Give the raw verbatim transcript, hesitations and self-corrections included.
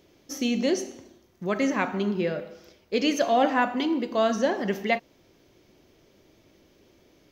See this, what is happening here? It is all happening because the reflect